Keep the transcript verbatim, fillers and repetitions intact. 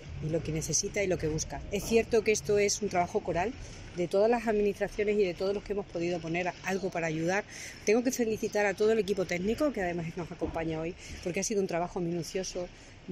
y lo que necesita y lo que busca. Es cierto que esto es un trabajo coral de todas las administraciones y de todos los que hemos podido poner algo para ayudar. Tengo que felicitar a todo el equipo técnico que además nos acompaña hoy, porque ha sido un trabajo minucioso,